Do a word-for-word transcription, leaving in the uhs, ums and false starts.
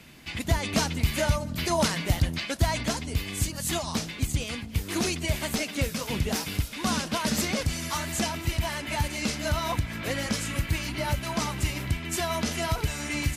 그달 것들도 또 한다는 너 달 것들 씹어줘 이젠 그 위대한 세계로 온다 말하지 어차피 망가지고 왜냐면 힘이 필요도 없지 좀 더 흐리지